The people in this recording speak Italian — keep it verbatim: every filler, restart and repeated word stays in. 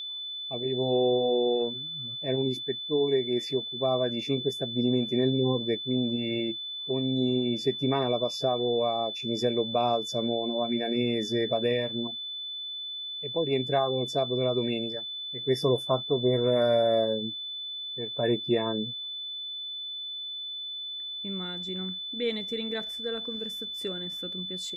Avevo, ero un ispettore che si occupava di cinque stabilimenti nel nord e quindi ogni settimana la passavo a Cinisello Balsamo, Nova Milanese, Paderno e poi rientravo il sabato e la domenica e questo l'ho fatto per, eh, per parecchi anni. Immagino. Bene, ti ringrazio della conversazione, è stato un piacere.